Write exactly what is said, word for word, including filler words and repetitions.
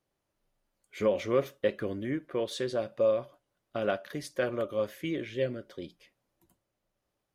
George Wolf est connu pour ses apports à la cristallographie géométrique.